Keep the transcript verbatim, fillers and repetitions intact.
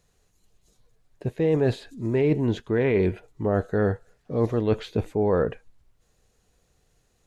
The famous "Maiden's Grave" marker overlooks the ford.